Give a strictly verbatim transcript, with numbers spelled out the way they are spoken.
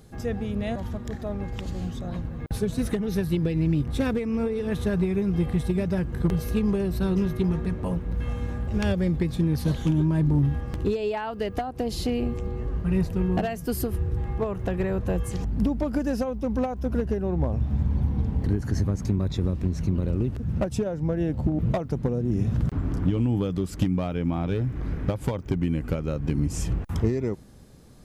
Ce bine, au făcut un lucru bun și Să știți că nu se schimbă nimic. Ce avem noi ăștia de rând de câștigat dacă schimbă sau nu schimbă pe pont? Nu avem pe cine să punem mai bun. Ei au de toate și restul, restul suportă greutățile. După câte s-au întâmplat, cred că e normal. Credeți că se va schimba ceva prin schimbarea lui? Aceeași mărie cu altă pălărie. Eu nu văd o schimbare mare, dar foarte bine că a dat demisia. E rău.